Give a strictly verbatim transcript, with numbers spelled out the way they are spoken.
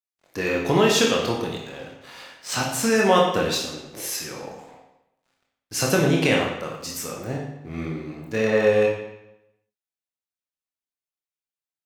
で、このいっしゅうかん特にね、撮影もあったりしたんですよ。撮影もにけんあったの、実はね。うん。で